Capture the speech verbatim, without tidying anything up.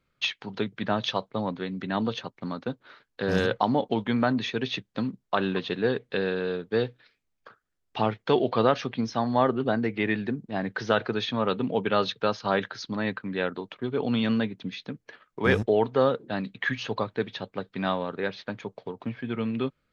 Hiç burada bina çatlamadı. Benim binam da çatlamadı. Hı. Ee, ama o gün ben dışarı çıktım alelacele ee, ve parkta o kadar çok insan vardı. Ben de gerildim. Yani kız arkadaşımı aradım. O birazcık daha sahil kısmına yakın bir yerde oturuyor ve onun yanına gitmiştim. Hı Ve hı. orada yani iki üç sokakta bir çatlak bina vardı. Gerçekten çok korkunç bir durumdu.